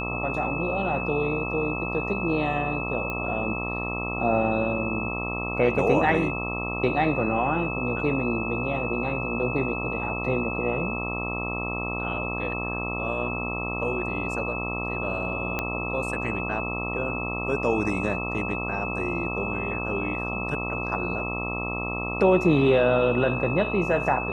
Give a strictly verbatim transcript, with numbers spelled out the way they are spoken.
Quan trọng nữa là tôi tôi tôi thích nghe kiểu uh, uh, cái cái tiếng Anh, tiếng Anh của nó ấy. Nhiều khi mình mình nghe là tiếng Anh thì đôi khi mình có thể học thêm được cái đấy. À ok. Uh, tôi thì sao ta? Thế là ông có xem phim Việt Nam chứ với tôi thì nghe phim Việt Nam thì tôi hơi không thích Trấn Thành lắm. Tôi thì uh, lần gần nhất đi ra rạp